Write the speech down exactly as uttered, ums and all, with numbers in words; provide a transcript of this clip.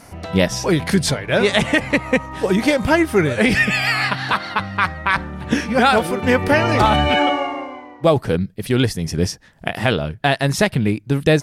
Yes. Well, you could say that. Yeah. Well, you getting paid for this? You haven't no. offered me a penny. Uh, welcome, if you're listening to this. Uh, hello. Uh, and secondly, the, there's